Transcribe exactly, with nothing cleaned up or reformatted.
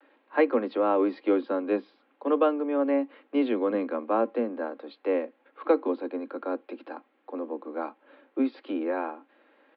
はい、こんにちは。ウイスキーおじさんです。この番組はね、にじゅうごねんかんバーテンダーとして深くお酒に関わってきたこの僕が、ウイスキーや